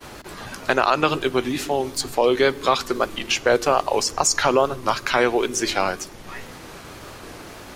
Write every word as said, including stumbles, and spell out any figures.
Einer anderen Überlieferung zufolge brachte man ihn später aus Askalon nach Kairo in Sicherheit.